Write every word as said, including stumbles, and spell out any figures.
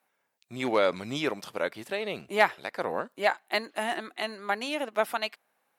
nieuwe manier om te gebruiken in je training. Ja. Lekker hoor. Ja, en, en, en manieren waarvan ik